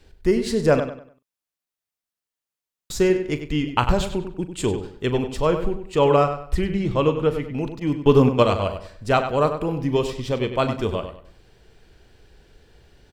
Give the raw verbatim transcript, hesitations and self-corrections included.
তেইশে জানুয়ারি একটি আঠাশ ফুট উচ্চ এবং ছয় ফুট চওড়া থ্রি ডি হলোগ্রাফিক মূর্তি উদ্বোধন করা হয়, যা পরাক্রম দিবস হিসাবে পালিত হয়।